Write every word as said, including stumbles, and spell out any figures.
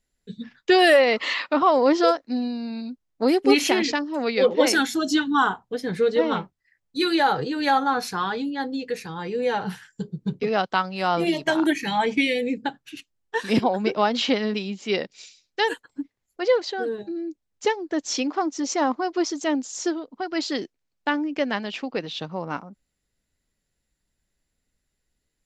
对，然后我就说，嗯，我又不你是想伤害我我，我想原配，说句话，我想说句哎，话，又要又要那啥，又要那个啥，又要 又要当又要又要立吧。当个啥，又要那个，没有，我没完全理解。但我就说，对，嗯，这样的情况之下，会不会是这样？是会不会是当一个男的出轨的时候啦？